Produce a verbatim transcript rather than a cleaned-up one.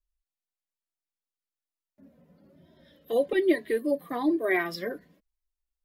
Open your Google Chrome browser